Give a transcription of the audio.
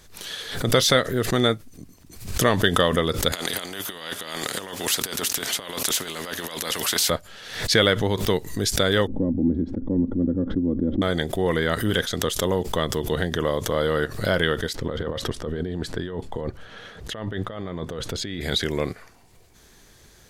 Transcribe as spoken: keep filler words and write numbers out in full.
No tässä, jos mennään Trumpin kaudelle tähän ihan nykyaikaan, elokuussa tietysti Charlottesvillen väkivaltaisuuksissa. Siellä ei puhuttu mistään joukkoampumisista. kolmekymmentäkaksivuotias nainen kuoli ja yhdeksäntoista loukkaantui, kun henkilöauto ajoi äärioikeistolaisia vastustavien ihmisten joukkoon. Trumpin kannanotoista siihen silloin